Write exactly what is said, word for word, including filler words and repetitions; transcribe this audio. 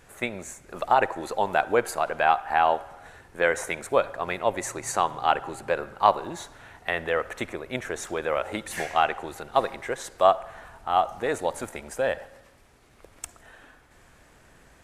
things, of articles on that website about how various things work. I mean, obviously some articles are better than others, and there are particular interests where there are heaps more articles than other interests, but uh, there's lots of things there.